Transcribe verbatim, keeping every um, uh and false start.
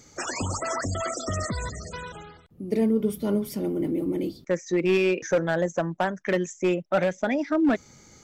درنو دوستانو سلامونه مې ومنئ. تصویري ژورنالیزم بند کړل سي او رسنۍ هم